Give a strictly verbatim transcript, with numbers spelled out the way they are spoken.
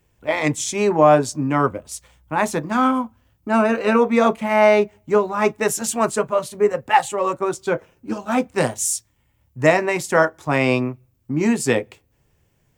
And she was nervous. And I said, no, no, it, it'll be okay. You'll like this. This one's supposed to be the best roller coaster. You'll like this. Then they start playing music